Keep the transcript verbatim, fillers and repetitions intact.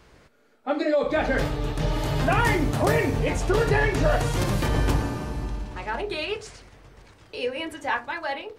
I'm gonna go get her. Nine, Quinn, it's too dangerous. I got engaged. Aliens attacked my wedding.